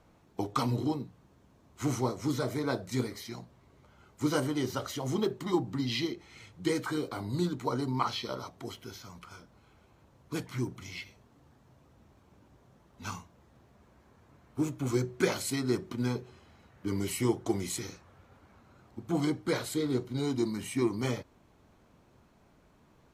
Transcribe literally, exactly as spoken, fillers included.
Au Cameroun, vous, voyez, vous avez la direction, vous avez les actions. Vous n'êtes plus obligé d'être à mille pour aller marcher à la poste centrale. Vous n'êtes plus obligé. Non. Vous pouvez percer les pneus de monsieur le commissaire. Vous pouvez percer les pneus de monsieur le maire.